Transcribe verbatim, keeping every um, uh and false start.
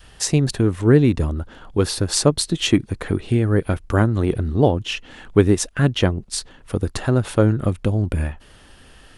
seems to have really done was to substitute the coherer of Branly and Lodge with its adjuncts for the telephone of Dolbear.